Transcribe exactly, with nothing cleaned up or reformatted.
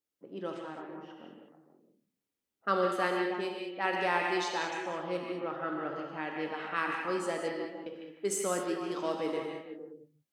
این را فراموش کنید. همان زنی که در گردش در ساحل او را همراهی کرده و حرف‌هایی زده بود که به سادگی قابل